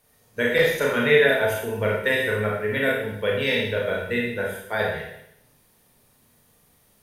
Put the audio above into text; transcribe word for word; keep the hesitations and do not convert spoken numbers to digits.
D'aquesta manera es converteix en la primera companyia independent d'Espanya.